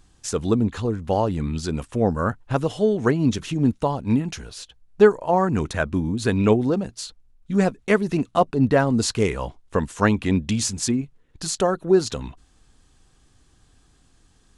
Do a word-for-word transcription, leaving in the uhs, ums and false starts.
Of lemon-colored volumes in the former have the whole range of human thought and interest. There are no taboos and no limits. You have everything up and down the scale, from frank indecency to stark wisdom.